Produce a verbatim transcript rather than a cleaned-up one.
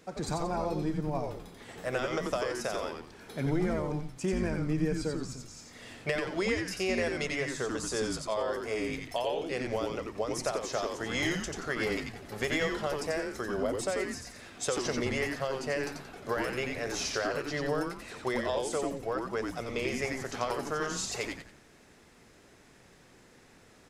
Doctor Tom Allen Liebenwald. And I'm Matthias Allen. And we own T and M Media Services. Now, we at T and M Media Services are a all-in-one, one-stop shop for you to create video content for your websites, social media content, branding and strategy work. We also work with amazing photographers, take